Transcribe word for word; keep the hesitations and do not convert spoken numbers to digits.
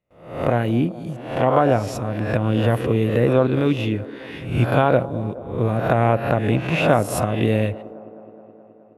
pra ir e trabalhar, sabe? Então aí já foi dez horas do meu dia. E cara, lá tá, tá bem puxado, sabe? É